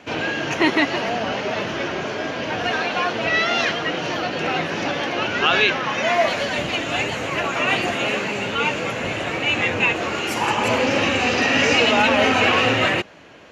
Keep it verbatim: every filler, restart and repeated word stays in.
Awi.